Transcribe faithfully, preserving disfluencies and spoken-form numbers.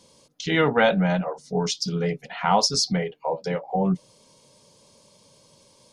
Purebred men are forced to live in houses made of their own.